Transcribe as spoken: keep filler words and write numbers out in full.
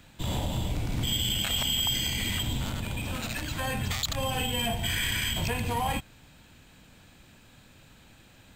Still a, uh, a change of light.